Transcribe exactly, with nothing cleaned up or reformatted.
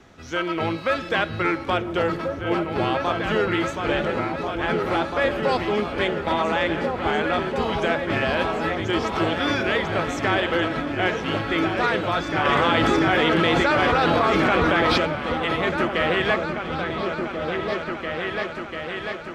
Xenon will apple butter und guava puree spread and frappe froth und pink meringue pile up to the head. The strudel raised the skyward and eating time was high. He made a confection in him to get electric.